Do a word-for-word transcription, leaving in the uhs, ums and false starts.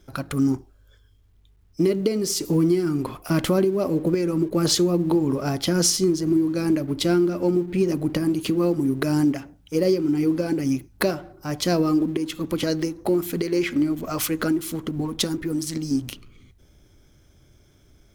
katono. Ne Dennis Onyango atwalibwa okubeera omukwasi wa ggoolo akyasinze mu Uganda bukyanga omupiira gutandikibwawo mu Uganda. Era ye Munnayuganda yekka akyawangudde ekikopo kya The Confederation of African Football Champions League.